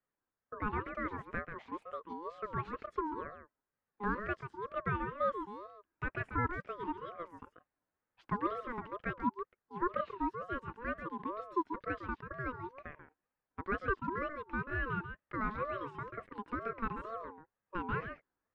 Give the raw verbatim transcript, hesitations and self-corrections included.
Balão todos todos os bebês pode repetir. Nunca te preparando assim, tá passando por pegar Что вырисовано не погиб, его пришлось взять от матери, поместить на площадку молодняка. На площадке молодняка Галя положила рисунку в плетеную корзину. На мягких